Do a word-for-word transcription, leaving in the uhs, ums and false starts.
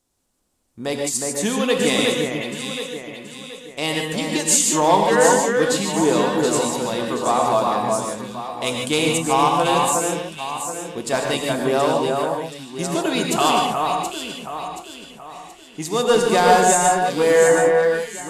makes, makes two in a game. And if he gets stronger, which he will, because he's playing for Bob Huggins, and gains confidence, which I think he will, he's going to be tough. He's one of those guys where